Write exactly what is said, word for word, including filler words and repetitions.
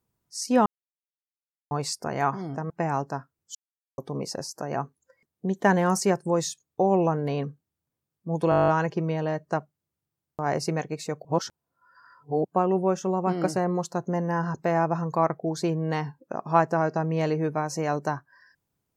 sijaisista ja mm. tämän päältä suojautumisesta ja mitä ne asiat vois olla, niin minun tulee ainakin mieleen, että tai esimerkiksi joku huupailu voisi olla vaikka mm. semmoista, että mennään häpeää vähän karkuun sinne, haetaan jotain mielihyvää sieltä.